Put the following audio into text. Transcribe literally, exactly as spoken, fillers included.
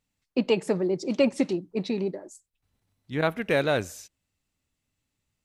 it takes a village. It takes a team. It really does. You have to tell us.